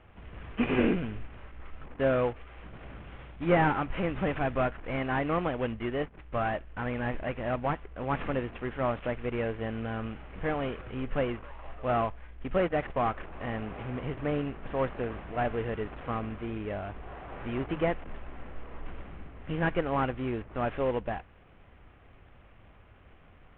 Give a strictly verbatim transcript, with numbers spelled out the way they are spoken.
So, yeah, I'm paying twenty-five bucks, and I normally wouldn't do this, but, I mean, I, I, I, watched, I watched one of his Free For All Strike videos, and um, apparently he plays, well, he plays Xbox, and his main source of livelihood is from the uh, views he gets. He's not getting a lot of views, so I feel a little bad.